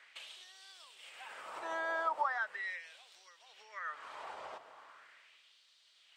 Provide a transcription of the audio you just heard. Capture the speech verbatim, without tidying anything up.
Boiadeiro, ao voo, ao voo.